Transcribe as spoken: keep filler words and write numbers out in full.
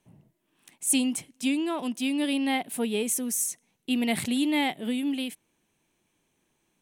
sind die Jünger und die Jüngerinnen von Jesus in einem kleinen Räumchen